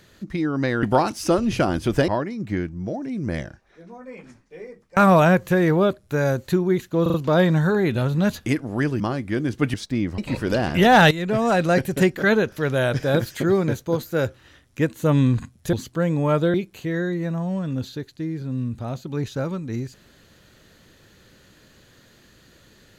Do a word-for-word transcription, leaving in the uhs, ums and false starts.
Peter Mayer brought sunshine. So thank you, Harding. Good morning, Mayor. Good morning, Dave. Oh, I tell you what, uh, two weeks goes by in a hurry, doesn't it? It really, my goodness. But you, Steve, thank you for that. Yeah, you know, I'd like to take credit for that. That's true, and it's supposed to get some spring weather here, you know, in the sixties and possibly seventies.